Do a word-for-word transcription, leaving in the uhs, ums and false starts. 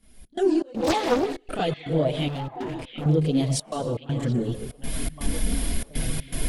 "No, you don't!" cried the boy, hanging back and looking at his father wonderingly.